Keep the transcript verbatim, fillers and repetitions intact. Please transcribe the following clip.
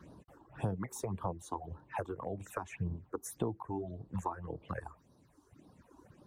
Her mixing console had an old-fashioned but still cool vinyl player.